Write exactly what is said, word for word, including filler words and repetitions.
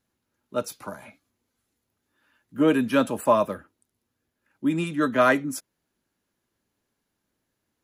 Let's pray. Good and gentle Father, we need your guidance